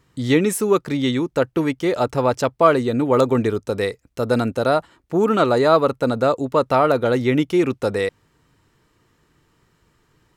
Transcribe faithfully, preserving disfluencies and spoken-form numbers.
ಎಣಿಸುವ ಕ್ರಿಯೆಯು ತಟ್ಟುವಿಕೆ ಅಥವಾ ಚಪ್ಪಾಳೆಯನ್ನು ಒಳಗೊಂಡಿರುತ್ತದೆ, ತದನಂತರ ಪೂರ್ಣ ಲಯಾವರ್ತನದ ಉಪ ತಾಳಗಳ ಎಣಿಕೆ ಇರುತ್ತದೆ.